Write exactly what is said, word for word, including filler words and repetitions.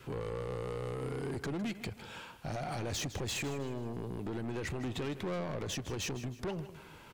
euh, économique, à, à la suppression de l'aménagement du territoire, à la suppression du plan,